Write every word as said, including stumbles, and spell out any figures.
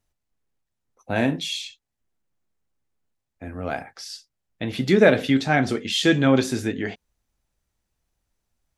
clench, and relax. And if you do that a few times, what you should notice is that your